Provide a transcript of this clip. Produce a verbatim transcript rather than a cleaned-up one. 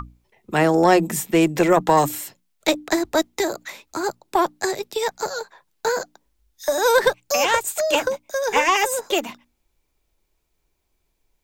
My legs, they drop off. But, but, uh, but, uh, uh, uh, uh, ask it, ask it.